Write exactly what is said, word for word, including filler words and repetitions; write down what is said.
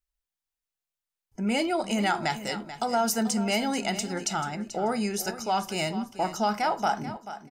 The manual in-out method allows them to manually enter their time or use the clock in or clock out button.